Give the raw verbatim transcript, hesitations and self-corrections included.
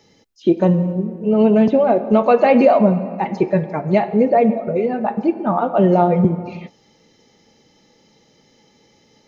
Chỉ cần nói nói chung là nó có giai điệu mà, bạn chỉ cần cảm nhận cái giai điệu đấy là bạn thích nó, còn lời thì